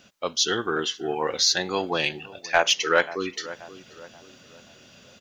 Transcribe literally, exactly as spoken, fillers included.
Observers wore a single wing attached directly to